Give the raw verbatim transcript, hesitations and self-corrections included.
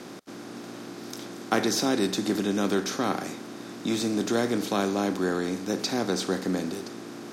I decided to give it another try, using the Dragonfly library that Tavis recommended.